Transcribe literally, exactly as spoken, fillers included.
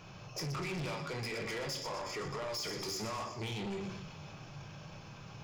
The green dock on the address bar of your browser does not mean